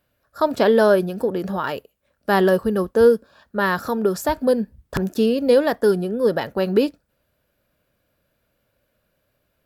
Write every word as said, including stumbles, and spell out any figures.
không trả lời những cuộc điện thoại và lời khuyên đầu tư mà không được xác minh, thậm chí nếu là từ những người bạn quen biết.